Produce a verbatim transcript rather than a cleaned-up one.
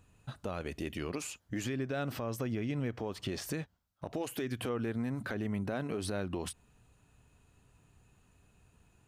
davet ediyoruz. yüz elliden fazla yayın ve podcast'i Aposto editörlerinin kaleminden özel dosya